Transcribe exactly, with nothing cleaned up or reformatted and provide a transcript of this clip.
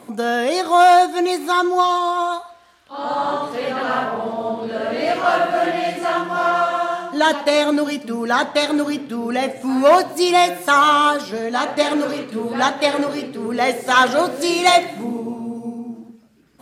Et revenez à moi. Entrez dans la ronde et revenez à moi. La terre nourrit tout, la terre nourrit tout, les fous aussi les sages. La terre nourrit tout, la terre nourrit tout, les sages aussi les fous.